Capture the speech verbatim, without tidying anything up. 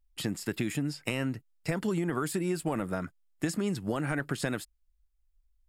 institutions, and Temple University is one of them. This means one hundred percent of